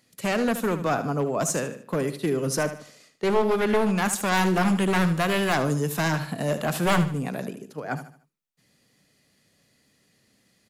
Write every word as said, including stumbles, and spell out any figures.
heller, för då börjar man oroa sig konjunkturen. Så att det vore väl lugnast för alla om det landade där ungefär där förväntningarna ligger, tror jag.